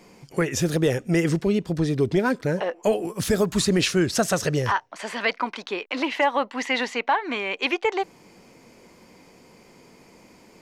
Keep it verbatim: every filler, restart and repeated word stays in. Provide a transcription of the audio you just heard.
Oui, c'est très bien. Mais vous pourriez proposer d'autres miracles, hein euh... Oh, faire repousser mes cheveux, ça, ça serait bien. Ah, ça, ça va être compliqué. Les faire repousser, je sais pas, mais évitez de les...